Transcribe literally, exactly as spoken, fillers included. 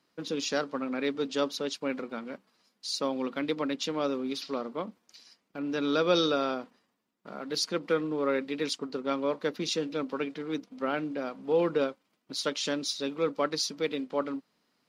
ஃப்ரெண்ட்ஸுக்கு ஷேர் பண்ணுங்கள். நிறைய பேர் ஜாப் சர்ச் பண்ணிட்டு இருக்காங்க. ஸோ உங்களுக்கு கண்டிப்பாக நிச்சயமாக அது யூஸ்ஃபுல்லாக இருக்கும். அண்ட் தென் லெவல் டிஸ்கிரிப்டர்னு ஒரு டீட்டெயில்ஸ் கொடுத்துருக்காங்க. Work efficiently and productive with brand board instructions, regular participate important